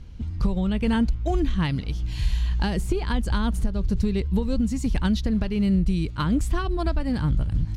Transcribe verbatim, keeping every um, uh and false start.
Corona genannt unheimlich. Sie als Arzt, Herr Doktor Thuili, wo würden Sie sich anstellen? Bei denen, die Angst haben oder bei den anderen?